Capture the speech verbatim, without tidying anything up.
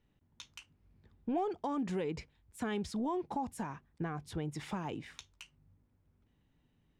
one hundred times one quarter na twenty-five.